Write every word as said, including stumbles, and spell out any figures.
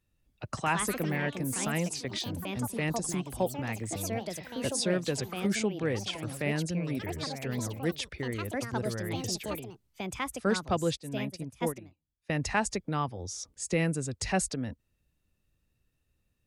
a classic American science fiction and fantasy pulp magazine that served as a crucial bridge for fans and readers during a rich period of literary history. First published in nineteen forty, Fantastic Novels stands as a testament